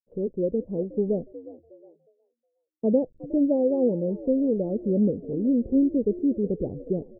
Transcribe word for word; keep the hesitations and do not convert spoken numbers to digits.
合格的财务顾问。好的，现在让我们深入了解美国运通这个季度的表现。